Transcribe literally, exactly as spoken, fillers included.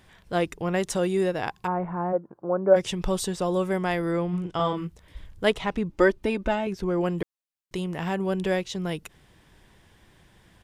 Like, when I tell you that I had One Direction posters all over my room, um, like, happy birthday bags were One Direction themed. I had One Direction, like,